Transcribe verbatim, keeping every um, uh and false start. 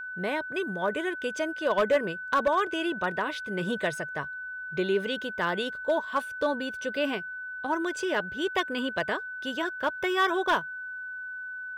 मैं अपने modular kitchen के ऑर्डर में अब और देरी बर्दाश्त नहीं कर सकता। डिलीवरी की तारीख को हफ्तों बीत चुके हैं और मुझे अभी तक नहीं पता कि यह कब तैयार होगा।